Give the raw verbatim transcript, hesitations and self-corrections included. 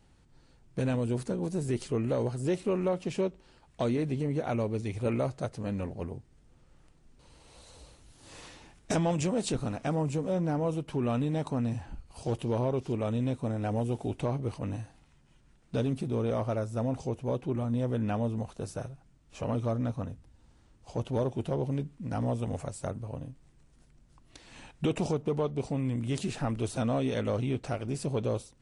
به نماز افتاد گفت ذکر الله. وقت ذکر الله که شد آیه دیگه میگه الا بذکر الله تطمئن القلوب. امام جمعه چه کنه؟ امام جمعه نماز رو طولانی نکنه، خطبه ها رو طولانی نکنه، نماز رو کوتاه بخونه. داریم که دوره آخر از زمان خطبه ها طولانیه و نماز مختصر. شما این کار نکنید، خطبه رو کوتاه بخونید، نماز رو مفصل بخونید. دو تا خطبه باید بخونیم، یکیش حمد و ثنای الهی و تقدیس خداست،